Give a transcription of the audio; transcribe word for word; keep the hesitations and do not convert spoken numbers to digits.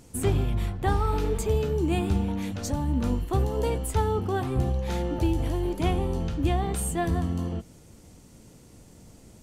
當天你在無風的秋季別去的一剎。